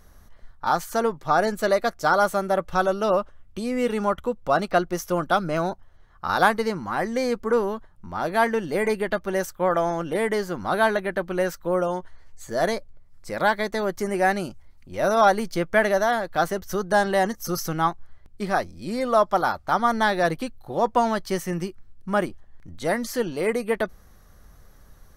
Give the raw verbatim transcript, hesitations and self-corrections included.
అస్సలు భరించలేక చాలా సందర్భాలలో టీవీ రిమోట్కు పని కల్పిస్తూ ఉంటాం మేము. అలాంటిది మళ్ళీ ఇప్పుడు మగాళ్ళు లేడీ గెటప్పులు వేసుకోవడం, లేడీస్ మగాళ్ళ గెటప్పులు వేసుకోవడం, సరే చిరాకైతే వచ్చింది. కానీ ఏదో అలీ చెప్పాడు కదా, కాసేపు చూద్దాంలే అని చూస్తున్నాం. ఇక ఈ లోపల తమన్నా గారికి కోపం వచ్చేసింది. మరి జెంట్స్ లేడీ గెటప్